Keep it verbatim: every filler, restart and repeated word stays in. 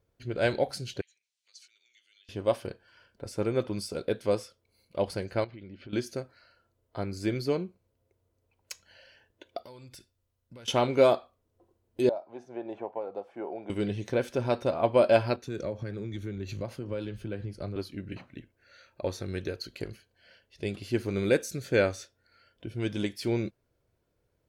mit einem Ochsen stechen. Was für eine ungewöhnliche Waffe. Das erinnert uns an etwas, auch sein Kampf gegen die Philister, an Simson. Und bei Shamgar, ja, wissen wir nicht, ob er dafür ungewöhnliche Kräfte hatte, aber er hatte auch eine ungewöhnliche Waffe, weil ihm vielleicht nichts anderes übrig blieb, außer mit der zu kämpfen. Ich denke, hier von dem letzten Vers dürfen wir die Lektion